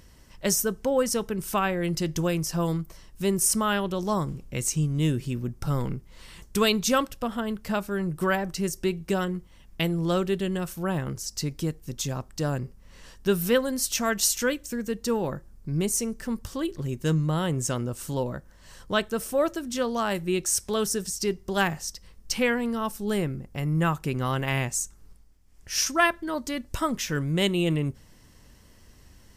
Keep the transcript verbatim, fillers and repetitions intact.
As the boys opened fire into Dwayne's home, Vin smiled along as he knew he would pwn. Dwayne jumped behind cover and grabbed his big gun and loaded enough rounds to get the job done. The villains charged straight through the door, missing completely the mines on the floor. Like the fourth of July, the explosives did blast, tearing off limb and knocking on ass. Shrapnel did puncture many an in